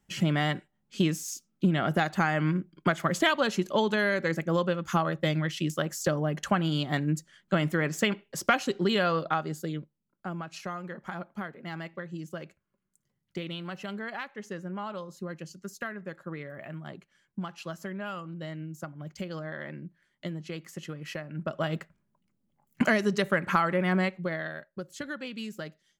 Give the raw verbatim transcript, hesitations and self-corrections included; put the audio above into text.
Shaymant. He's, you know, at that time, much more established. She's older. There's like a little bit of a power thing where she's like still like twenty and going through it. Same, especially Leto, obviously a much stronger power, power dynamic where he's like dating much younger actresses and models who are just at the start of their career and like much lesser known than someone like Taylor and in the Jake situation. But like, or it's a different power dynamic where with sugar babies, like